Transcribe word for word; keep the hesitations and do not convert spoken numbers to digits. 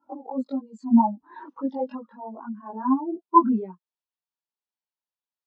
खम खस्थ'नि समाव फोथायथावथाव आंहा रावबो गैया।